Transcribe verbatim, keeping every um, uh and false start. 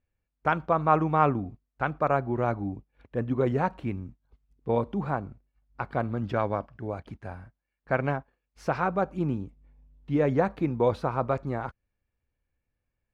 tanpa malu-malu, tanpa ragu-ragu, dan juga yakin bahwa Tuhan akan menjawab doa kita. Karena sahabat ini, dia yakin bahwa sahabatnya